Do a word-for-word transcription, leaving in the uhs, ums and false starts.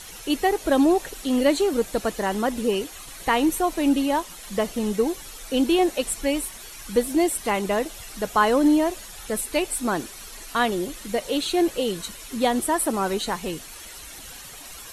इतर प्रमुख इंग्रजी वृत्तपत्रांमध्ये times of India, the Hindu, Indian express, business standard, the pioneer, the statesman आणि द एशियन एज यांचा समावेश आहे.